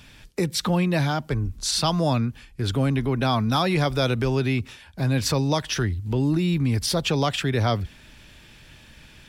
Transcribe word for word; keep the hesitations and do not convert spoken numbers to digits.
It's going to happen. Someone is going to go down. Now you have that ability, and it's a luxury. Believe me, it's such a luxury to have